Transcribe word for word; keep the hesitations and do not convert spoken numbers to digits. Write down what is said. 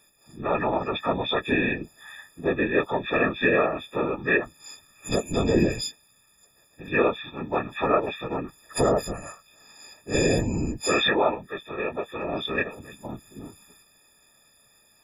Bueno, estamos aquí de videoconferencia todo el día. ¿Dónde vives? Yo, bueno, fuera de Barcelona. Fuera de Barcelona. Eh, pero es igual, aunque estuviera en Barcelona, sería lo mismo.